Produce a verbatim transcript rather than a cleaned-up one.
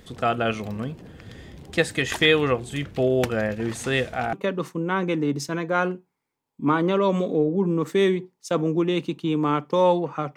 au travers de la journée. Qu'est-ce que je fais aujourd'hui pour euh, réussir à... Keddo funnaange leydi Sénégal ma ñalawma o wuri no feewi sabu nguleyki kima toow ha